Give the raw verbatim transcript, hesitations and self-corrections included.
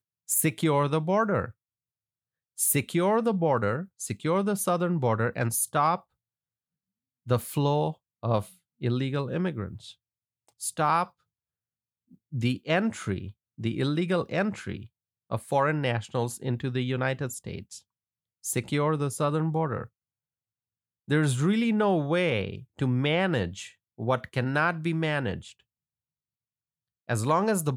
secure the border. Secure the border, secure the southern border, and stop the flow of illegal immigrants. Stop the entry, the illegal entry of foreign nationals into the United States. Secure the southern border. There's really no way to manage what cannot be managed. As long as the